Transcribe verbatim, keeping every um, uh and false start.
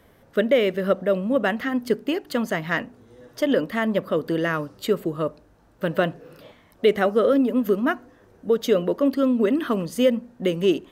Vấn đề về hợp đồng mua bán than trực tiếp trong dài hạn, chất lượng than nhập khẩu từ Lào chưa phù hợp, vân vân. Để tháo gỡ những vướng mắc, Bộ trưởng Bộ Công Thương Nguyễn Hồng Diên đề nghị